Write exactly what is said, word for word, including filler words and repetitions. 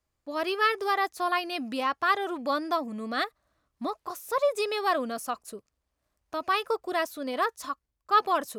परिवारद्वारा चलाइने व्यापारहरू बन्द हुनुमा म कसरी जिम्मेवार हुन सक्छु? तपाईँको कुरा सुनेर छक्क पर्छु।